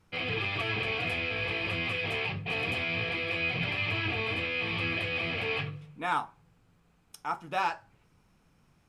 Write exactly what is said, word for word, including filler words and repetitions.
Now, after that,